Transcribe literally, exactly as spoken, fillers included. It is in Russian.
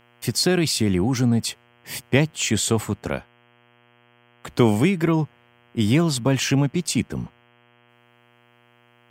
офицеры сели ужинать в пять часов утра. Кто выиграл, ел с большим аппетитом.